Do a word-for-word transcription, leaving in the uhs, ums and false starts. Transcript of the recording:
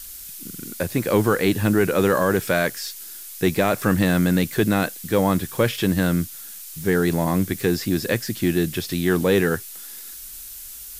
I think, over eight hundred other artifacts they got from him, and they could not go on to question him very long because he was executed just a year later.